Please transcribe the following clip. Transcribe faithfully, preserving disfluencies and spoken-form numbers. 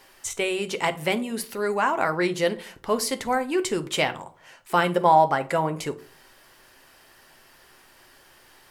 stage at venues throughout our region posted to our YouTube channel. Find them all by going to